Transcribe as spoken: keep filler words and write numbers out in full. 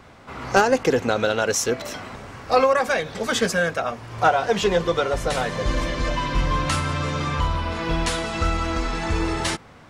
Għalhekk irid nagħmilha nhar is-Sibt. Allura fejn? U fiex se niltaqgħu? Ara, imxi nieħdu birra sa ngħidlek.